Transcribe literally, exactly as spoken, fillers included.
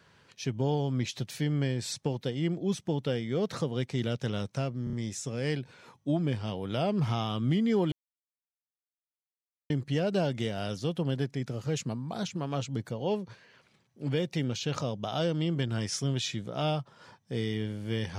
שבו משתתפים ספורטאים וספורטאיות, חברי קהילת הלהט"ב מישראל ומהעולם. המיני אולימפיאדה הגאה הזאת עומדת להתרחש ממש ממש בקרוב, ותימשך ארבעה ימים בין ה-עשרים ושבעה וה...